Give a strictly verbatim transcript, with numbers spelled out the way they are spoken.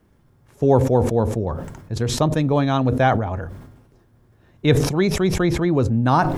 four four four four? Is there something going on with that router? If three three three three was not